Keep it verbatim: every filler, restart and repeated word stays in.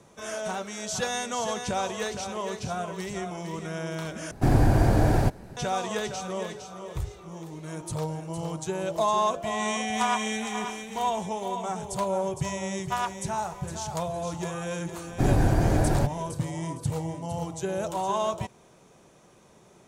همیشه نوکر یک نوکر میمونه، نوکر یک نوکر تو موج آبی، ماه و مهتابی، تپش های دل بیتابی، تو موج آبی.